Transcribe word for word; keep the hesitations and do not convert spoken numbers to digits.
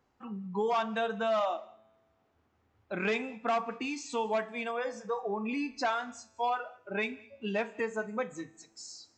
go under the ring properties. So what we know is the only chance for ring left is nothing but Z six.